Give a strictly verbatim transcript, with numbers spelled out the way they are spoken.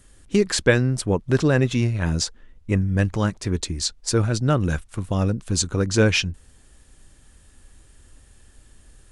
He expends what little energy he has in mental activities, so has none left for violent physical exertion.